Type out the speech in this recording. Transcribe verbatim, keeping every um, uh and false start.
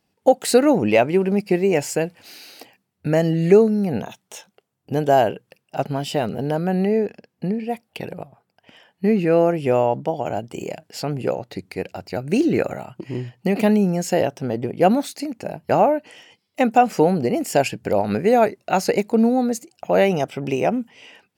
också roliga. Vi gjorde mycket resor. Men lugnet, den där att man känner, nej men nu, nu räcker det va. Nu gör jag bara det som jag tycker att jag vill göra. Mm. Nu kan ingen säga till mig, jag måste inte. Jag har en pension, den är inte särskilt bra. Men vi har, alltså ekonomiskt har jag inga problem.